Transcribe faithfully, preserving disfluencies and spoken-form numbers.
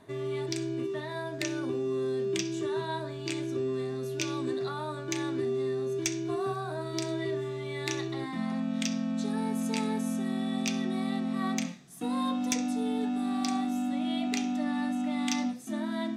We found a wood with Charlie and some wheels rolling all around the hills. Hallelujah. And just as soon it had slipped into the sleeping dusk and the sun